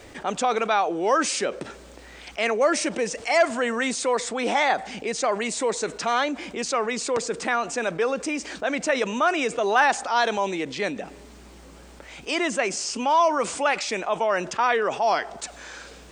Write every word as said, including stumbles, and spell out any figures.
I'm talking about worship. And worship is every resource we have. It's our resource of time. It's our resource of talents and abilities. Let me tell you, money is the last item on the agenda. It is a small reflection of our entire heart.